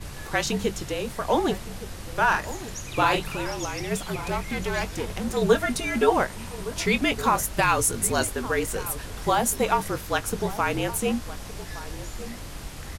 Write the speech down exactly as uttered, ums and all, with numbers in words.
Impression kit today for only five. Buy clear aligners are doctor directed and delivered to your door. Treatment costs thousands less than braces. Plus, they offer flexible financing